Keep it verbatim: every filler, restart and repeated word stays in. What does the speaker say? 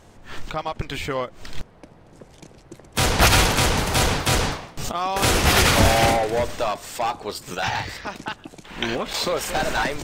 Come up into short. Oh, oh what the fuck was that? What was that, an aim?